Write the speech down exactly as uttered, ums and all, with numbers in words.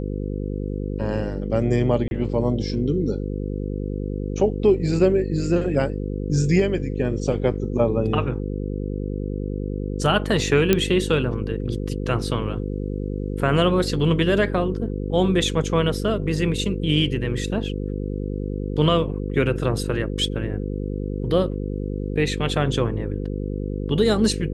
Ha, ben Neymar gibi falan düşündüm de. Çok da izleme izleme yani izleyemedik yani sakatlıklardan yani. Abi zaten şöyle bir şey söylendi gittikten sonra. Fenerbahçe bunu bilerek aldı. on beş maç oynasa bizim için iyiydi demişler. Buna göre transfer yapmışlar yani. Bu da beş maç anca oynayabildi. Bu da yanlış bir